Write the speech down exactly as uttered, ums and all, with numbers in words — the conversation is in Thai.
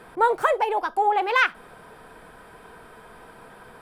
มึงขึ้นไปดูกับกูเลยไหมล่ะ